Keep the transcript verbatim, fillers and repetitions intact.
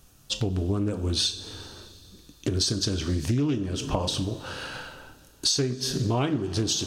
but one that was, in a sense, as revealing as possible. Saint Meinrad's